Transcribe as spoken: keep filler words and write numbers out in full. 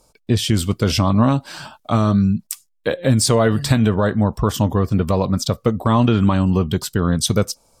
issues with the genre. Um, and so I tend to write more personal growth and development stuff, but grounded in my own lived experience. So that's